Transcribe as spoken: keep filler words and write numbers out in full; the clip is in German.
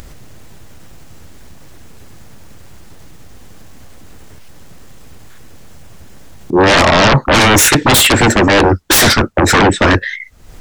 Ja, also fit muss ich auf jeden Fall werden. Auf jeden Fall.